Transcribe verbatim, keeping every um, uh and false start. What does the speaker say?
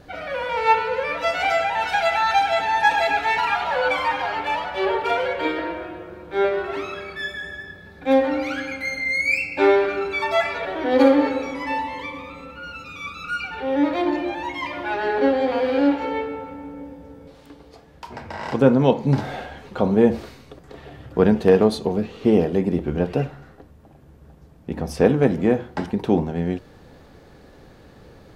På denne måten kan vi orientere oss over hele gripebrettet. Vi kan selv velge hvilken tone vi vil.